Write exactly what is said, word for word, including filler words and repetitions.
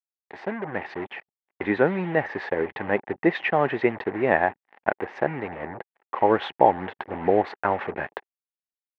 To send a message, it is only necessary to make the discharges into the air at the sending end correspond to the Morse alphabet.